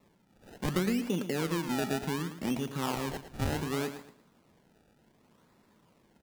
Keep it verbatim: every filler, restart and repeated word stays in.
I believe in ordered liberty, enterprise, hard work,